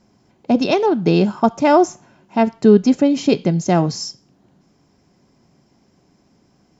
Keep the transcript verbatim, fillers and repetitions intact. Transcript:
At the end of the day, hotels have to differentiate themselves